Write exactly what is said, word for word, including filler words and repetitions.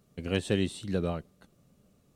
La graisse à lessive de la baraque.